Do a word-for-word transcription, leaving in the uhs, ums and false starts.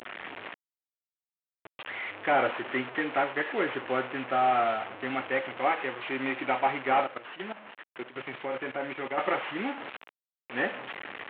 Cara, você tem que tentar qualquer coisa. Você pode tentar... Tem uma técnica lá que é você meio que dar barrigada pra cima. Então, tipo assim, você pode tentar me jogar pra cima, né?